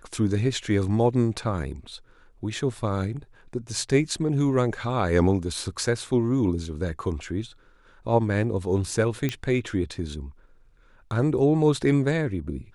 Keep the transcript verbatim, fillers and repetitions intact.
through the history of modern times, we shall find that the statesmen who rank high among the successful rulers of their countries are men of unselfish patriotism, and almost invariably